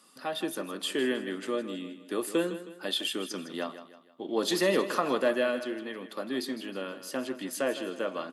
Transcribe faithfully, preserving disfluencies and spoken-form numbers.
他是怎么确认？比如说你得分，还是说怎么样？我我之前有看过大家就是那种团队性质的，像是比赛似的在玩，